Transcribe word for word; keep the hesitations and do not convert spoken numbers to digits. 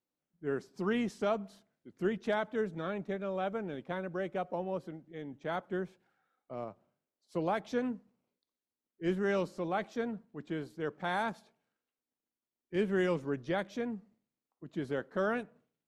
there's three subs, three chapters, nine, ten, eleven, and they kind of break up almost in, in chapters. Uh, selection, Israel's selection, which is their past. Israel's rejection, which is their current.